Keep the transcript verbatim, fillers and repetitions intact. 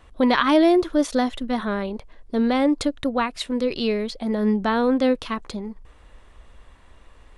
When the island was left behind, the men took the wax from their ears and unbound their captain.